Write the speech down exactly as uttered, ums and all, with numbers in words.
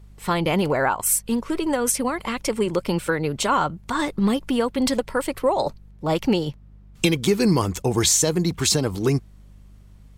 find anywhere else, including those who aren't actively looking for a new job, but might be open to the perfect role, like me. In a given month, over seventy percent of LinkedIn